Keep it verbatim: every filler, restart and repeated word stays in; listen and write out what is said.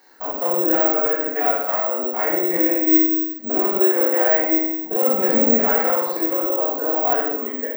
हम सब इंतजार कर रहे थे कि आज शाम को फाइट खेलेंगी, गोल्ड लेकर के आएंगी। गोल्ड नहीं भी आएगा तो सिल्वर को कम से कम हम आगे छू लेते हैं।